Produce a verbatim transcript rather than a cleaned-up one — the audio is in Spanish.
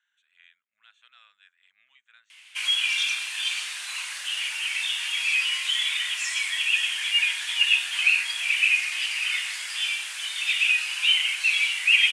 En una zona donde es muy